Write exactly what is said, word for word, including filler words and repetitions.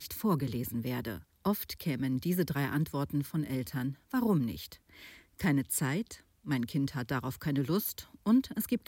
vorgelesen werde. Oft kämen diese drei Antworten von Eltern: Warum nicht? Keine Zeit, mein Kind hat darauf keine Lust und es gibt